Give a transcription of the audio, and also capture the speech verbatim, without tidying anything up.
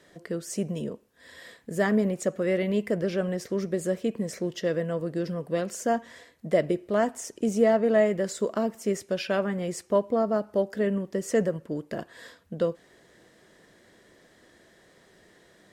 u Sidniju. Zamjenica povjerenika Državne službe za hitne slučajeve Novog Južnog Velsa, Debbie Platts, izjavila je da su akcije spašavanja iz poplava pokrenute sedam puta, dok